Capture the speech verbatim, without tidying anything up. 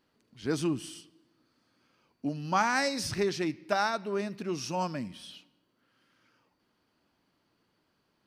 Jesus, o mais rejeitado entre os homens,